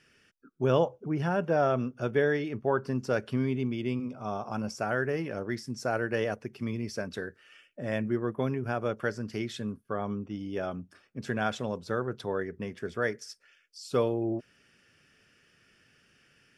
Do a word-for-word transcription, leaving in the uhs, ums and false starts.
Well, we had um, a very important uh, community meeting uh, on a Saturday, a recent Saturday at the community center. And we were going to have a presentation from the um, International Observatory of Nature's Rights. So